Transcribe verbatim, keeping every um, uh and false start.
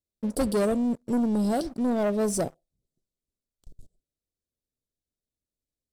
Ntaggara n unemhal n uɣerbaz-a.